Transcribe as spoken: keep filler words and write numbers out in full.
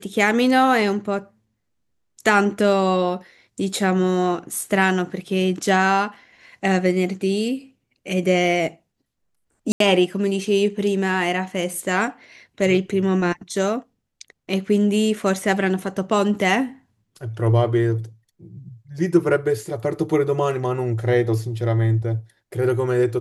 ti chiamino è un po' tanto, diciamo, strano perché è già eh, venerdì ed è ieri, come dicevi prima, era festa per il primo maggio e quindi forse avranno fatto ponte? È probabile. Lì dovrebbe essere aperto pure domani, ma non credo, sinceramente. Credo, come hai detto